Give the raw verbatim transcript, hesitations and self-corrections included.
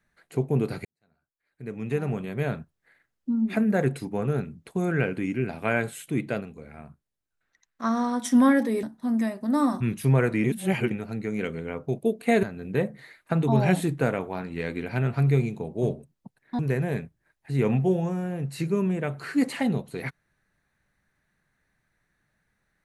조건도 다 괜찮아. 근데 문제는 어, 뭐냐면 음. 한 달에 두 번은 토요일 날도 일을 나갈 수도 있다는 거야. 아, 주말에도 이런 환경이구나. 음, 주말에도 일이 할 수 있는 환경이라고 얘기를 하고 꼭 해야 하는데 한두 번 할 수 어, 있다라고 하는 이야기를 하는 환경인 거고. 근데는 사실 연봉은 지금이랑 크게 차이는 없어요.